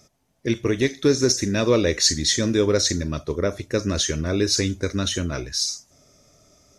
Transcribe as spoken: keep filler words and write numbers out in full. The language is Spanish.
El proyecto es destinado a la exhibición de obras cinematográficas nacionales e internacionales.